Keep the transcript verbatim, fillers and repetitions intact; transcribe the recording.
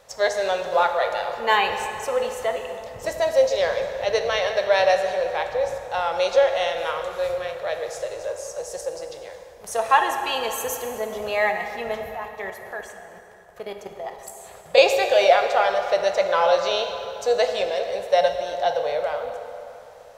Person on the block right now. Nice. So what are you studying? Systems engineering. I did my undergrad as a human factors uh, major, and now I'm doing my graduate studies as a systems engineer. So how does being a systems engineer and a human factors person fit into this? Basically, I'm trying to fit the technology to the human instead of the other way around.